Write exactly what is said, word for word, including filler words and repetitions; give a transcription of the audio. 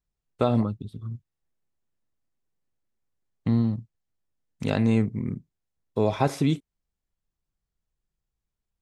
فاهمك يا صاحبي. امم. يعني هو حس بيك.